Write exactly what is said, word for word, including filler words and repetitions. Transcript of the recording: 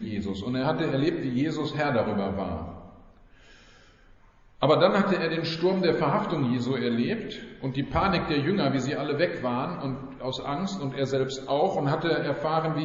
Jesus. Und er hatte erlebt, wie Jesus Herr darüber war. Aber dann hatte er den Sturm der Verhaftung Jesu erlebt und die Panik der Jünger, wie sie alle weg waren und aus Angst und er selbst auch, und hatte erfahren, wie